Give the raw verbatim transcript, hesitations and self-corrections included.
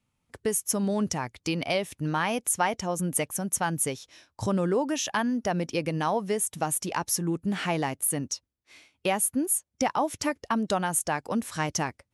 bis zum Montag, den elften Mai zweitausendsechsundzwanzig, chronologisch an, damit ihr genau wisst, was die absoluten Highlights sind. Erstens, der Auftakt am Donnerstag und Freitag.